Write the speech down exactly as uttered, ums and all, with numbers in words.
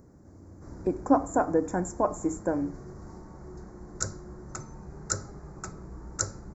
It clogs up the transport system.